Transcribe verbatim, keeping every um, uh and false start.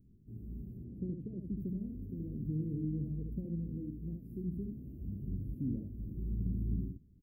For Chelsea tonight, we're waiting to hear who will have it permanently next season. Shula.